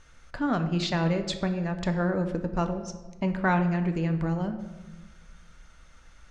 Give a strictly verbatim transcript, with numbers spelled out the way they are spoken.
"Come," he shouted, springing up to her over the puddles and crowding under the umbrella.